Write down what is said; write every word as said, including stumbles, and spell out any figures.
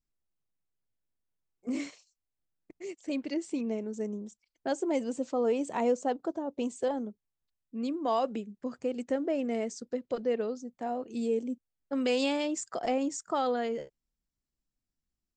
Sempre assim, né, nos animes. Nossa, mas você falou isso? Ah, eu sabe o que eu tava pensando? Nimob, porque ele também, né, é super poderoso e tal, e ele também é, esco- é em escola.